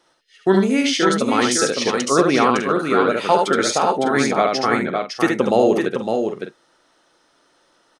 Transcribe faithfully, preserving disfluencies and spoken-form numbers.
Where Mie shares the mindset shift early on in her career that helped her to stop worrying about trying to fit the mold of it.